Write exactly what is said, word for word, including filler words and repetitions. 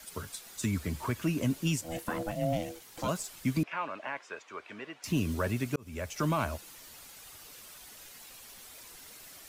experts, so you can quickly and easily find what you need. Plus, you can count on access to a committed team ready to go the extra mile